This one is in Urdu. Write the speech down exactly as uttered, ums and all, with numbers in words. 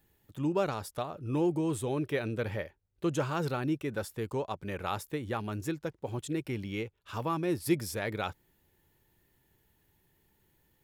مطلوبہ راستہ نو گو زون کے اندر ہے تو جہاز رانی کے دستے کو اپنے راستے یا منزل تک پہنچنے کے لیے ہوا میں زگ زیگ راست